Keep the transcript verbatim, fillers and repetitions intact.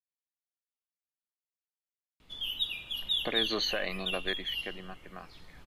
Preso sei nella verifica di matematica.